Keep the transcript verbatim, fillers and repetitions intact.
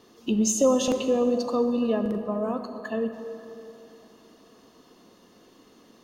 Ibi se wa Shakira witwa William Mebarak Keita